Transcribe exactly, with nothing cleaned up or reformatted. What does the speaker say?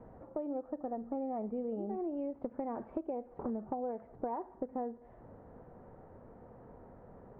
Explain real quick what I'm planning on doing. I'm going to use to print out tickets from the Polar Express because